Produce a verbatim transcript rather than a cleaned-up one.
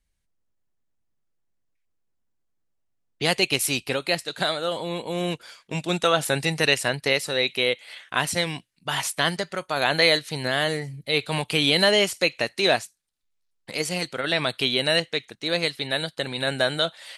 Fíjate que sí, creo que has tocado un, un, un punto bastante interesante eso de que hacen bastante propaganda y al final eh, como que llena de expectativas. Ese es el problema, que llena de expectativas y al final nos terminan dando